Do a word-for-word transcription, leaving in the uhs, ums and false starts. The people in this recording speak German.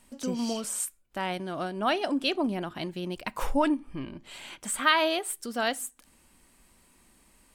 Du musst deine neue Umgebung ja noch ein wenig erkunden. Das heißt, du sollst